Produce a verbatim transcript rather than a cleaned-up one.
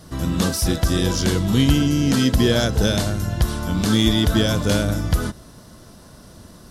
Но все те же мы, ребята, мы, ребята.